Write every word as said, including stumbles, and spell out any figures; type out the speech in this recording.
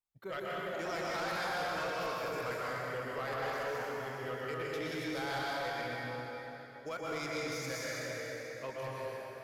Good. But I feel like I have to like the right your energy back and what made you say, okay.